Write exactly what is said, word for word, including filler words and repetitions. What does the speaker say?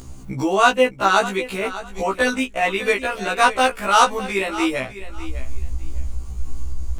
ਗੋਆ ਦੇ ਤਾਜ ਵਿਖੇ ਹੋਟਲ ਦੀ ਐਲੀਵੇਟਰ ਲਗਾਤਾਰ ਖਰਾਬ ਹੁੰਦੀ ਰਹਿੰਦੀ ਹੈ।